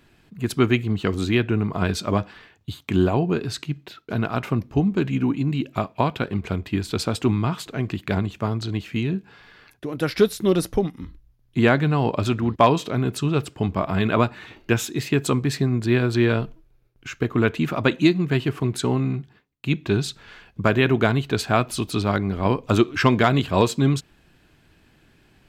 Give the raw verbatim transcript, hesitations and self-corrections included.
Jetzt bewege ich mich auf sehr dünnem Eis, aber ich glaube, es gibt eine Art von Pumpe, die du in die Aorta implantierst. Das heißt, du machst eigentlich gar nicht wahnsinnig viel. Du unterstützt nur das Pumpen. Ja, genau. Also du baust eine Zusatzpumpe ein, aber das ist jetzt so ein bisschen sehr, sehr spekulativ. Aber irgendwelche Funktionen gibt es, bei der du gar nicht das Herz sozusagen, raus, also schon gar nicht rausnimmst.